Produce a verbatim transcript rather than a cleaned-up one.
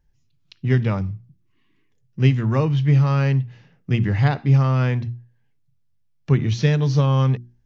You're done. Leave your robes behind. Leave your hat behind. Put your sandals on.